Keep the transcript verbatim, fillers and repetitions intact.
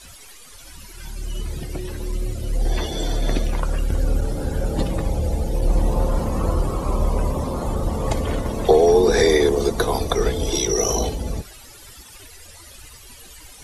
All hail the conquering hero.